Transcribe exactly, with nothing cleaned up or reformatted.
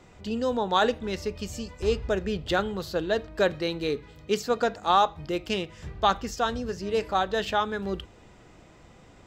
तीनों ममालिक में से किसी एक पर भी जंग मुसल्लत कर देंगे। इस वक्त आप देखें पाकिस्तानी वज़ीर ख़ारजा शाह महमूद